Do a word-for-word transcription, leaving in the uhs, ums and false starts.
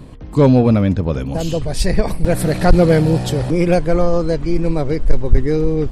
como buenamente podemos. Dando paseos, refrescándome mucho. Mira que los de aquí no me afecta porque yo